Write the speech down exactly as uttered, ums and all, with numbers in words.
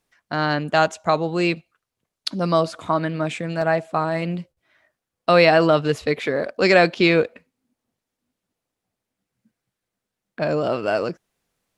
Um, that's probably the most common mushroom that I find. Oh yeah, I love this picture. Look at how cute. I love that. Look.